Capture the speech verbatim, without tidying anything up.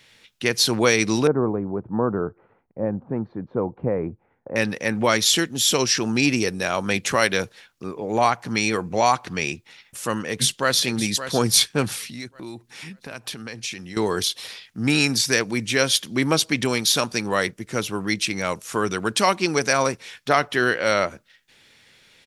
gets away literally with murder and thinks it's okay. And and why certain social media now may try to lock me or block me from expressing these points of view, not to mention yours, means that we just, we must be doing something right because we're reaching out further. We're talking with Ali, Doctor Uh,